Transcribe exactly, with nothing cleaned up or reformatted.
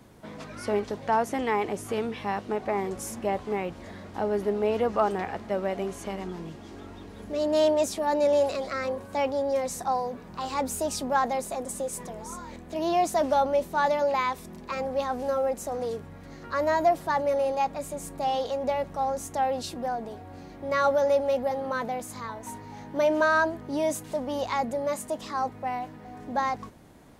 So in two thousand nine, I sim helped my parents get married. I was the maid of honor at the wedding ceremony. My name is Ronilyn and I'm thirteen years old. I have six brothers and sisters. Three years ago, my father left and we have nowhere to live. Another family let us stay in their cold storage building. Now we live in my grandmother's house. My mom used to be a domestic helper, but